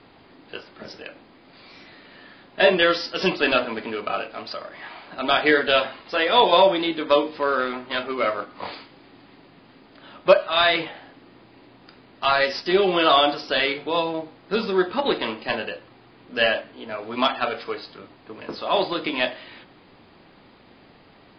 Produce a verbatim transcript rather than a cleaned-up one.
as the president. And there's essentially nothing we can do about it. I'm sorry. I'm not here to say, oh, well, we need to vote for you know, whoever. But I, I still went on to say, well, who's the Republican candidate that you know we might have a choice to, to win? So I was looking at